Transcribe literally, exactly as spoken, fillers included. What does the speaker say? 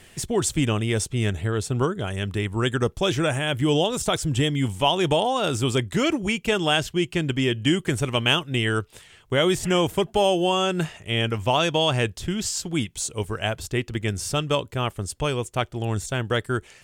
Sports Feed on E S P N Harrisonburg. I am Dave Riggert. A pleasure to have you along. Let's talk some J M U volleyball, as it was a good weekend last weekend to be a Duke instead of a Mountaineer. We always know football won, and volleyball had two sweeps over App State to begin Sun Belt Conference play. Let's talk to Lauren Steinbrecher,